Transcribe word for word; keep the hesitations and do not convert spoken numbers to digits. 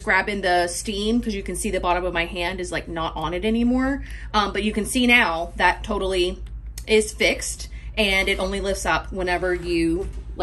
grabbing the steam because you can see the bottom of my hand is like not on it anymore. Um, but you can see now that totally is fixed, and it only lifts up whenever you